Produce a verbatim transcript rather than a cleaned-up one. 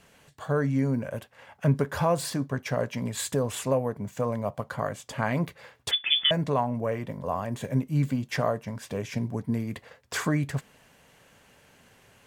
per unit. And because supercharging is still slower than filling up a car's tank, to prevent long waiting lines, an E V charging station would need three to